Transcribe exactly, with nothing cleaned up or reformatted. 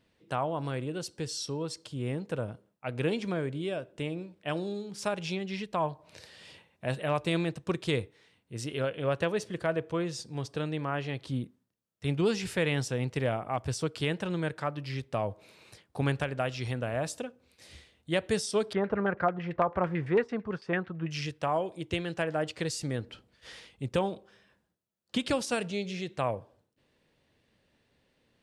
Tal, a maioria das pessoas que entra, a grande maioria tem, é um sardinha digital. Ela tem aumento. Por quê? Eu, eu até vou explicar depois, mostrando a imagem aqui. Tem duas diferenças entre a, a pessoa que entra no mercado digital com mentalidade de renda extra e a pessoa que entra no mercado digital para viver cem por cento do digital e tem mentalidade de crescimento. Então, o que, que é o sardinha digital?